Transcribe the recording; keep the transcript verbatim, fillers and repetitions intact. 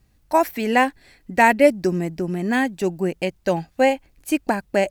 Kɔfi la da ɖe domedome na dzogoe etɔ̃ ƒe tikpakpe.